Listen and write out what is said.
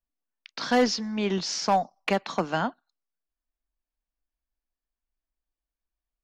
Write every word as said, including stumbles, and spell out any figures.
treize mille cent quatre-vingts